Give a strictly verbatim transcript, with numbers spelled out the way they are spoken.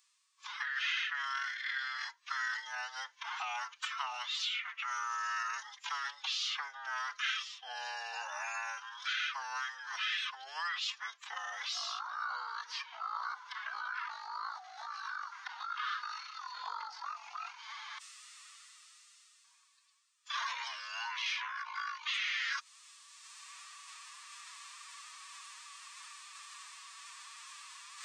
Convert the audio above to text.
appreciate you being on the podcast today, and thanks so much for um, sharing your stories with us. It's my pleasure.